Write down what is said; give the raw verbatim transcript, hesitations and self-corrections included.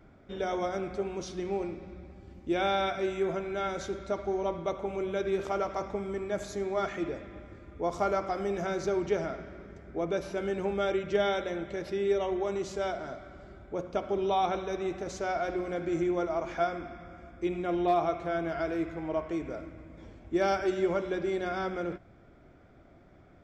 إلا وأنتم مسلمون. يا أيها الناس اتقوا ربكم الذي خلقكم من نفس واحدة وخلق منها زوجها وبث منهما رجالا كثيرا ونساء واتقوا الله الذي تساءلون به والأرحام إن الله كان عليكم رقيبا. يا أيها الذين آمنوا